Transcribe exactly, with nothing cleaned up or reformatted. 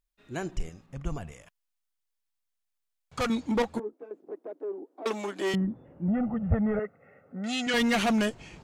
L'antenne hebdomadaire. kon mbokk téléspectateur Al Mouridiyyah yi ngeen ko gisee nii rek ñii ñooy nga xam ne